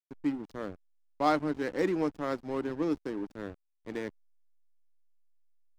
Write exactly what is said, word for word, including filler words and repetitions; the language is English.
fee return, five hundred eighty-one times more than real estate return. And then